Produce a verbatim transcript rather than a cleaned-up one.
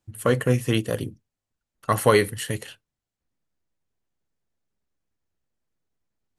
فاي كراي ثري تقريبا، او فايف مش فاكر.